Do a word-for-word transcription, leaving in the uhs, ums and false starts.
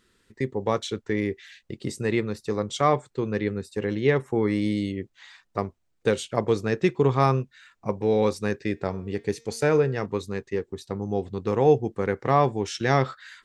Ти побачити якісь нерівності ландшафту, нерівності рельєфу і там теж або знайти курган, або знайти там якесь поселення, або знайти якусь там умовну дорогу, переправу, шлях.